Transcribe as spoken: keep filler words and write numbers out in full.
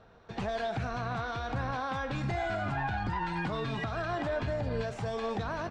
ಹಾರಾಡಿದೆ ಹೊಂಬಾನ ಬೆಲ್ಲ ಸಂಗ